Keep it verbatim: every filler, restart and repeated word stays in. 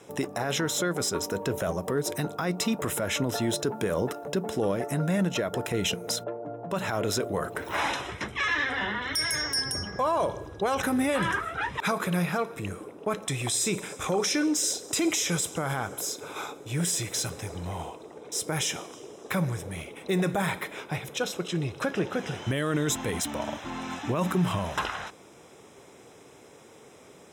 the Azure services that developers and I T professionals use to build, deploy, and manage applications. But how does it work? Oh, welcome in. How can I help you? What do you seek? Potions? Tinctures, perhaps? You seek something more special. Come with me. In the back. I have just what you need. Quickly, quickly. Mariners Baseball. Welcome home.